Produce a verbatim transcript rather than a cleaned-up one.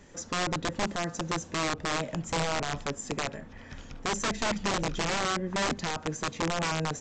Explore the different parts of this B O P and see how it all fits together. This section contains a general overview of topics that you will learn in this